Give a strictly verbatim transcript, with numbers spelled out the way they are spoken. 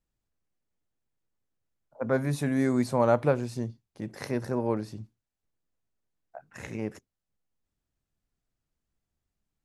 T'as pas vu celui où ils sont à la plage aussi, qui est très très drôle aussi. Très, très-